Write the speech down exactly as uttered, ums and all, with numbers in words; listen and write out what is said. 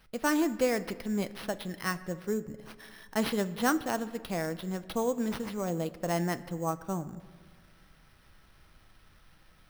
If I had dared to commit such an act of rudeness, I should have jumped out of the carriage and have told Missus Roylake that I meant to walk home.